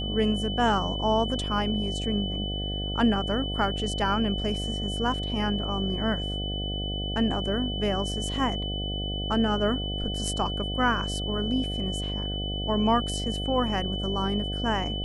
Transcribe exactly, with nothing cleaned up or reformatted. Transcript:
rings a bell all the time he is drinking. Another crouches down and places his left hand on the earth. Another veils his head. Another puts a stalk of grass or a leaf in his hair, or marks his forehead with a line of clay.